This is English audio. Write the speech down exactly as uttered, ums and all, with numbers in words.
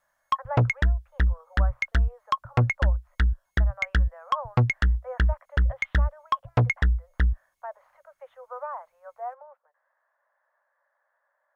And like real people who are slaves of common thoughts that are not even their own, they affected a shadowy independence by the superficial variety of their movement.